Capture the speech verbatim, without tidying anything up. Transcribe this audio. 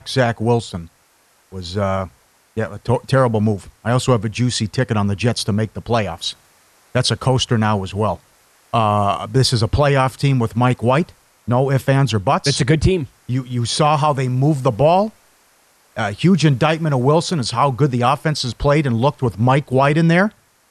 Zach Wilson was, uh, yeah, a to- terrible move. I also have a juicy ticket on the Jets to make the playoffs. That's a coaster now as well. Uh, this is a playoff team with Mike White. No ifs, ands, or buts. It's a good team. You you saw how they moved the ball. A huge indictment of Wilson is how good the offense has played and looked with Mike White in there.